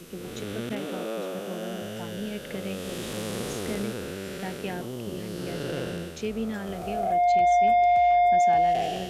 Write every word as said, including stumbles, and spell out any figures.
कि वो चिपक रहा है तो आप उसमें थोड़ा पानी ऐड करें और उसको मिक्स करें ताकि आपकी हंडिया जो है वो नीचे भी ना लगे और अच्छे से मसाला रेडी हो